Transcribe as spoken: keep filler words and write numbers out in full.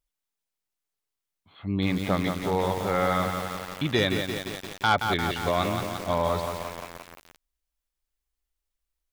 mint amikor uh, idén áprilisban az